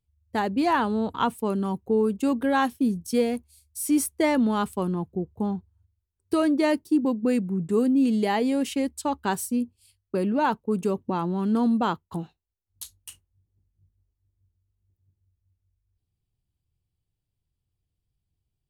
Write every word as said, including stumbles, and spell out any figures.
tàbí àwọn afọ̀nàkò geography jẹ́ sístẹ́ẹ̀mù afọ̀nàkò kan tó ń jẹ́ kí gbogbo ibùdó ní ilẹ̀ ayé ó ṣeé tọ́ka sí pẹ̀lú àkójọpọ̀ àwọn nọ́mbà kan.